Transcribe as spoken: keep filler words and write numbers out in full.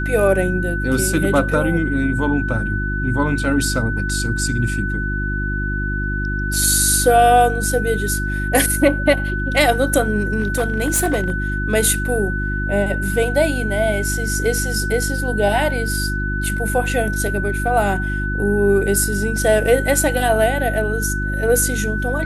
pior ainda, É o porque Red celibatário Pill in- involuntário. Involuntary celibate, é o que significa. só não sabia disso. É, eu não tô, não tô nem sabendo. Mas, tipo, é, vem daí, né? Esses, esses, esses lugares, tipo o Fortean que você acabou de falar, o, esses incel, e- essa galera, elas, elas se juntam